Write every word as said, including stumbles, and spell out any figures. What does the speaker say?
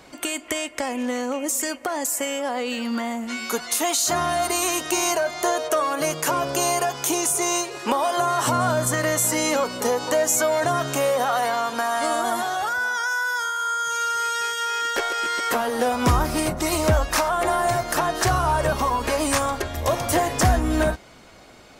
किते कल उस पासे आई मैं कुछ शायरी की रत तो लिखा के रखी सी मौला हाजिर सी उथे ते सोना के आया मैं कल माही दी खाना अखा चार हो गई उथे जन्नत